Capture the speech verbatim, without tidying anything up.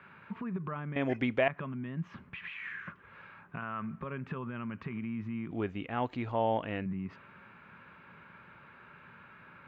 Hopefully the Brine Man will be back on the mints. Um, but until then, I'm going to take it easy with the alcohol and these.